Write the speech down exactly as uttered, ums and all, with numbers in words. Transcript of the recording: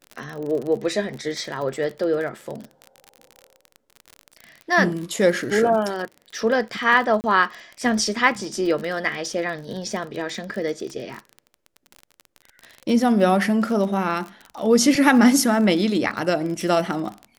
啊，我我不是很支持啦，我觉得都有点疯。那、嗯、确实是。除了除了他的话，像其他几季有没有哪一些让你印象比较深刻的姐姐呀？印象比较深刻的话，我其实还蛮喜欢美伊里芽的，你知道她吗？